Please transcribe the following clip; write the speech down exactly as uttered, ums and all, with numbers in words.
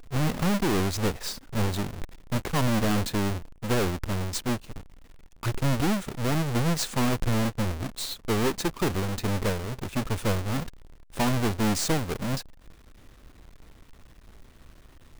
And the idea is this, as you, you come down to very plain speaking. I can give one of these five pound notes, or its equivalent in gold, if you prefer that, five of these sovereigns,